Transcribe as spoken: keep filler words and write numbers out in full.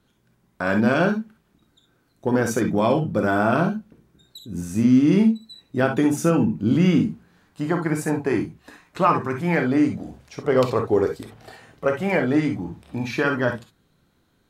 Ana. Começa igual, bra, zi, e atenção, li. O que, que eu acrescentei? Claro, para quem é leigo, deixa eu pegar outra cor aqui. Para quem é leigo, enxerga